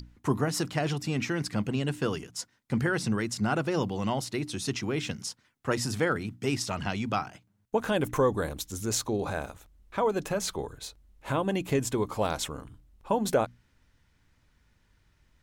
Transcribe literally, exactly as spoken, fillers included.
Progressive Casualty Insurance Company and Affiliates. Comparison rates not available in all states or situations. Prices vary based on how you buy. What kind of programs does this school have? How are the test scores? How many kids do a classroom? Homes dot com